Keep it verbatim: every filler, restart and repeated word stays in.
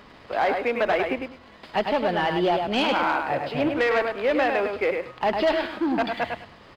Ice cream बनाई थी। अच्छा बना लिया आपने? हाँ, तीन फ्लेवर किए मैंने उसके। अच्छा